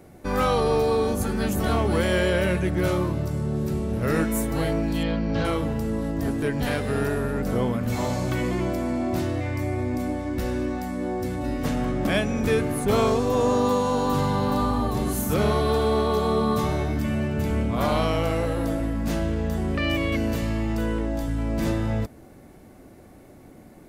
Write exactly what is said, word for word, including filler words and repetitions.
Rolls and there's nowhere to go. Hurts when you know that they're never going home. And it's oh so hard.